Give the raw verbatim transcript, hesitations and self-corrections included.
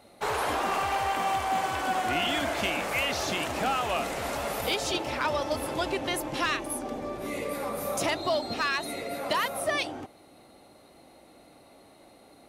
Yuki Ishikawa. Ishikawa, let's look at this pass. Tempo pass. That's a